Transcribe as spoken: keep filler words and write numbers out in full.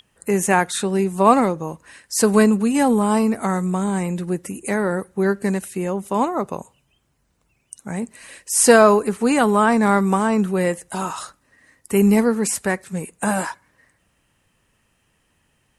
is actually vulnerable. So when we align our mind with the error, we're going to feel vulnerable, right? So if we align our mind with, oh, they never respect me, ugh,